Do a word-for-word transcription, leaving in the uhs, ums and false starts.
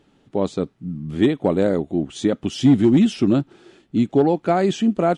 possa ver qual é, se é possível isso, né? E colocar isso em prática.